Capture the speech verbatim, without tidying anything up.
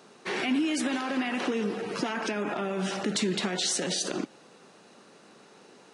And he has been automatically clocked out of the two-touch system.